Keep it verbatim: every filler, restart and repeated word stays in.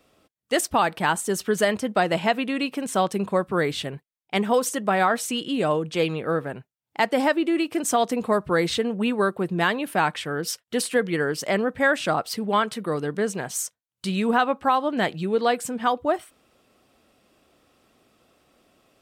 This podcast is presented by the Heavy Duty Consulting Corporation and hosted by our C E O, Jamie Irvin. At the Heavy Duty Consulting Corporation, we work with manufacturers, distributors, and repair shops who want to grow their business. Do you have a problem that you would like some help with?